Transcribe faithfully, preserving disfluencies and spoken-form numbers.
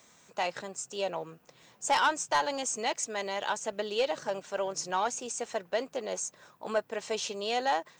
oortuigings teen hom. Sy aanstelling is niks minder as 'n belediging vir ons nasie se verbintenis om 'n professionele